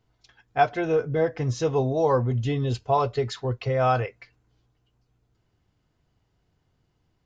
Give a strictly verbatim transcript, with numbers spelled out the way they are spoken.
After the American Civil War, Virginia's politics were chaotic.